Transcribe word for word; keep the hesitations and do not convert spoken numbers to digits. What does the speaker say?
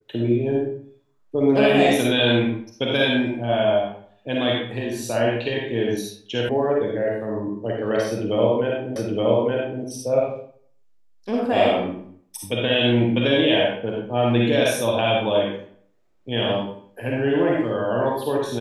comedian from the nineties, and then but then uh, and like his sidekick is Jeff Moore, the guy from like Arrested Development, the Development and stuff. Okay. Um, but then, but then, yeah. But on the guests, they'll have like, you know, Henry Winkler or Arnold Schwarzenegger.